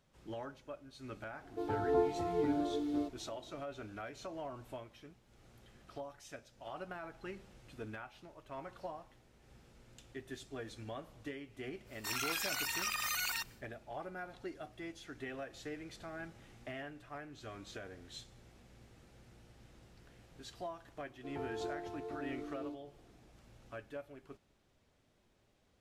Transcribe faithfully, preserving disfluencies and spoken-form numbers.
Large buttons in the back, very easy to use. This also has a nice alarm function. Clock sets automatically to the National Atomic Clock. It displays month, day, date, and indoor temperature. And it automatically updates for daylight savings time and time zone settings. This clock by Geneva is actually pretty incredible. I definitely put